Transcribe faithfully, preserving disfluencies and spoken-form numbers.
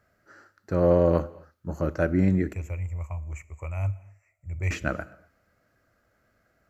تا مخاطبین یا کسانی که میخوان گوش بکنن اینو بشنون.